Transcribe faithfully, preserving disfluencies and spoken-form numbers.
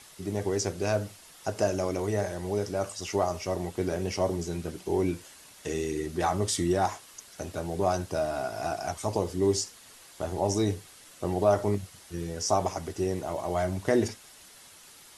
الدنيا كويسه في دهب. حتى لو لو هي موجوده تلاقيها رخيصه شويه عن شرم وكده، لان شرم زي انت بتقول إيه، بيعاملوك سياح. فانت الموضوع انت الخطوه الفلوس، فاهم قصدي؟ فالموضوع يكون إيه، صعب حبتين او او مكلف.